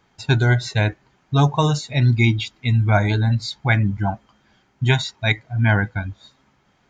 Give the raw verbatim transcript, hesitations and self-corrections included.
Ambassador said locals engaged in violence when drunk, just like Americans.